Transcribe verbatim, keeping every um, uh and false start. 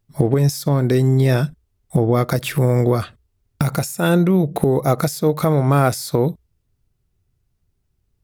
obw'ensonda ennya obwa kacungwa. Akasanduuko akasooka mu maaso